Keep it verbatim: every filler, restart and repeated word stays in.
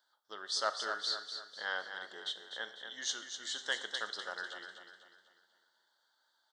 the receptors and mitigation. And you should you should think in terms of energy.